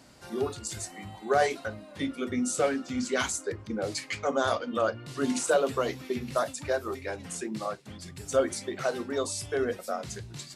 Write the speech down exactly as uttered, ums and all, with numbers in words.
The audience has been great, and people have been so enthusiastic, you know, to come out and like really celebrate being back together again and sing live music. And so it's, it had a real spirit about it, which is